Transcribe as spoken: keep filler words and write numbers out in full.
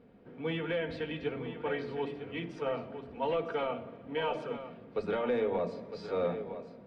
Мы являемся лидерами в производстве яйца, молока, мяса. Поздравляю вас с